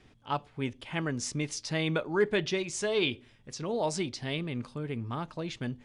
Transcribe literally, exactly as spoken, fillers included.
Up with Cameron Smith's team, Ripper G C. It's an all-Aussie team, including Mark Leishman